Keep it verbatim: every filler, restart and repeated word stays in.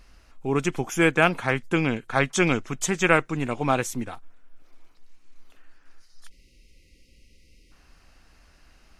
오로지 복수에 대한 갈등을, 갈증을 부채질할 뿐이라고 말했습니다.